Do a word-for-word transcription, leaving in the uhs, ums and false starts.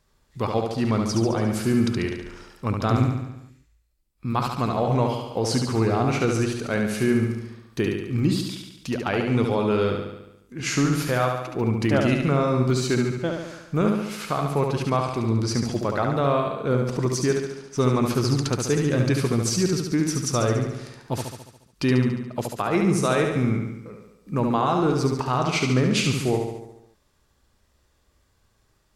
überhaupt jemand so einen Film dreht. Und dann macht man auch noch aus südkoreanischer Sicht einen Film, der nicht die eigene Rolle schön färbt und den ja. Gegner ein bisschen ja. ne, verantwortlich macht und so ein bisschen Propaganda äh, produziert, sondern man versucht tatsächlich ein differenziertes Bild zu zeigen, auf dem auf beiden Seiten normale, sympathische Menschen vor